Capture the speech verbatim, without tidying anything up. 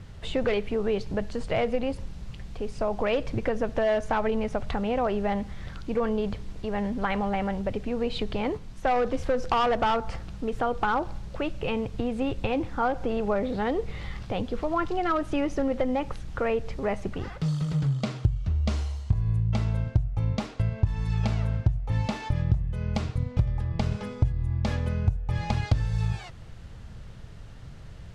sugar if you wish, but just as it is, it tastes so great because of the souriness of tomato. Even you don't need even lime or lemon, but if you wish you can. So this was all about misal pav, quick and easy and healthy version. Thank you for watching, and I will see you soon with the next great recipe.